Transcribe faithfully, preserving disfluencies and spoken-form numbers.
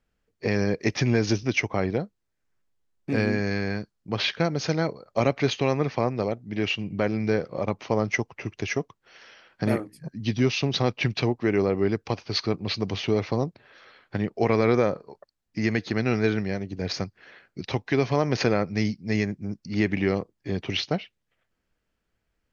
Ee, etin lezzeti de çok ayrı. Hı hı. Ee, başka mesela Arap restoranları falan da var. Biliyorsun Berlin'de Arap falan çok, Türk de çok. Hani Evet. gidiyorsun, sana tüm tavuk veriyorlar, böyle patates kızartmasında basıyorlar falan. Hani oralara da yemek yemeni öneririm yani gidersen. Tokyo'da falan mesela ne, ne, ye- yiyebiliyor e, turistler?